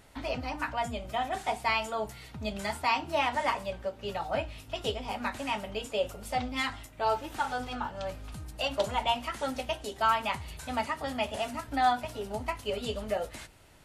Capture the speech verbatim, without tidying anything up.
Thì em thấy mặc lên nhìn nó rất là sang luôn, nhìn nó sáng da với lại nhìn cực kỳ nổi. Các chị có thể mặc cái này mình đi tiệc cũng xinh ha. Rồi phía sau lưng đây mọi người, em cũng là đang thắt lưng cho các chị coi nè. Nhưng mà thắt lưng này thì em thắt nơ, các chị muốn thắt kiểu gì cũng được.